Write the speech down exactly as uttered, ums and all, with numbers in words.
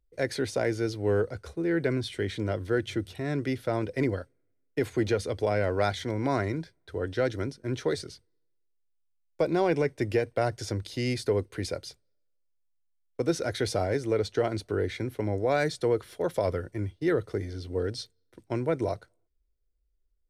exercises were a clear demonstration that virtue can be found anywhere, if we just apply our rational mind to our judgments and choices. But now I'd like to get back to some key Stoic precepts. For this exercise, let us draw inspiration from a wise Stoic forefather in Heracles' words on wedlock.